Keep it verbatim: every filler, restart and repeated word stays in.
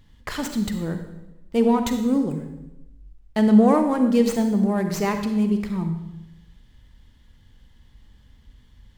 accustomed to her, they want to rule her. And the more one gives them, the more exacting they become.